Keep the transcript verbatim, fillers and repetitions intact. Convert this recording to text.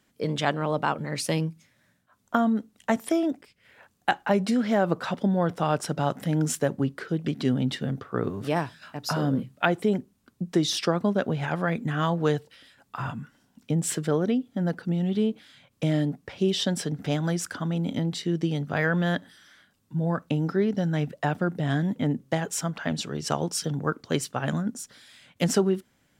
in general about nursing? Um, I think I do have a couple more thoughts about things that we could be doing to improve. Yeah, absolutely. Um, I think the struggle that we have right now with um, incivility in the community and patients and families coming into the environment more angry than they've ever been, and that sometimes results in workplace violence. And so we've